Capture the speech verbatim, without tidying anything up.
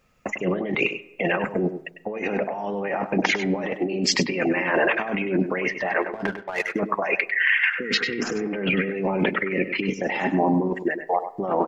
masculinity, you know, from boyhood all the way up and through what it means to be a man, and how do you embrace that, and what does life look like? Whereas Chase Sanders really wanted to create a piece that had more movement, more flow,